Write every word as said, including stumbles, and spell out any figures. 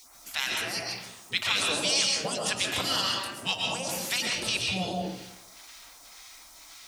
Fantasy. Because we want to become what we think people